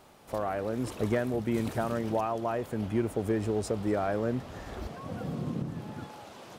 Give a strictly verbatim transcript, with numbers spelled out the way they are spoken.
Our islands. Again, we'll be encountering wildlife and beautiful visuals of the island.